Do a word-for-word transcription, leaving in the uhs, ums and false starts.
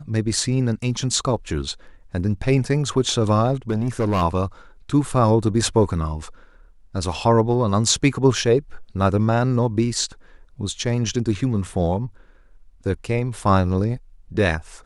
may be seen in ancient sculptures and in paintings which survived beneath the lava, too foul to be spoken of. As a horrible and unspeakable shape, neither man nor beast, was changed into human form, there came finally death.